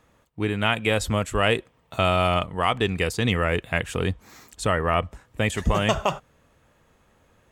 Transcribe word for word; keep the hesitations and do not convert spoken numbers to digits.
We did not guess much right. Uh, Rob didn't guess any right, actually. Sorry, Rob. Thanks for playing.